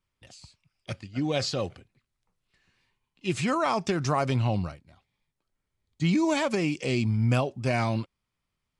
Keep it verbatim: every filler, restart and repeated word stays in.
at the U S Open. If you're out there driving home right now, do you have a, a meltdown